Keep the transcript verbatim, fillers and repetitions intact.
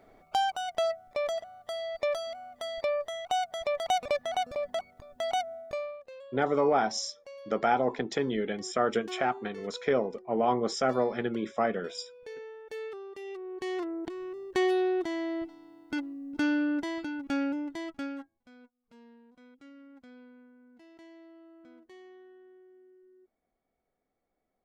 Nevertheless, the battle continued and Sergeant Chapman was killed along with several enemy fighters.